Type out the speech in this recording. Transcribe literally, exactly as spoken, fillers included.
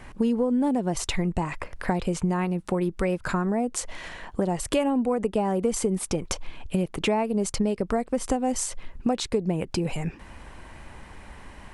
"We will none of us turn back," cried his nine and forty brave comrades. "Let us get on board the galley this instant, and if the dragon is to make a breakfast of us, much good may it do him."